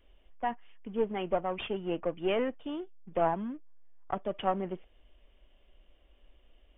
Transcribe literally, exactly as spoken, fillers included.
gdzie znajdował się jego wielki dom otoczony